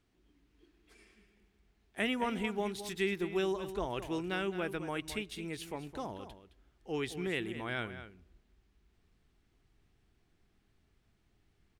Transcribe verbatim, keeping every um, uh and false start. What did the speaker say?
Anyone who wants to do the will of God will know whether my teaching is from God or is merely my own.